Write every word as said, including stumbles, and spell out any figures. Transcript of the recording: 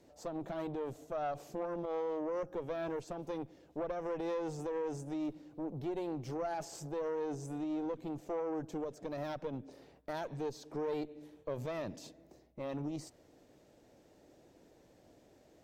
some kind of uh, formal work event or something, whatever it is. There is the getting dressed. There is the looking forward to what's going to happen at this great event. And we